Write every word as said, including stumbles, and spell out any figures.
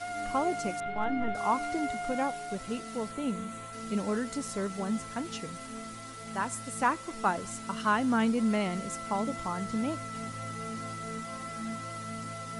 politics, one has often to put up with hateful things in order to serve one's country. That's the sacrifice a high-minded man is called upon to make.